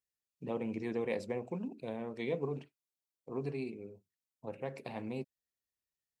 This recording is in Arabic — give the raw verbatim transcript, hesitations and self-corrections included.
دوري إنجليزي ودوري أسباني وكله، آآ جاب رودري، رودري وراك أهمية